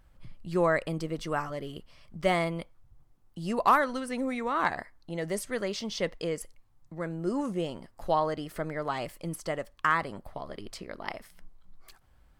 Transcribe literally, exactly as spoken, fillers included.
your individuality, then you are losing who you are. You know, this relationship is removing quality from your life instead of adding quality to your life.